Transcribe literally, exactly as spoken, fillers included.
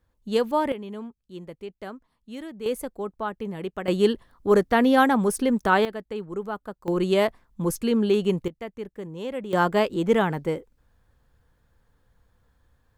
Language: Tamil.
எவ்வாறெனினும், இந்த திட்டம் இரு தேசக் கோட்பாட்டின் அடிப்படையில் ஒரு தனியான முஸ்லிம் தாயகத்தை உருவாக்கக் கோரிய முஸ்லீம் லீக்கின் திட்டத்திற்கு நேரடியாக எதிரானது.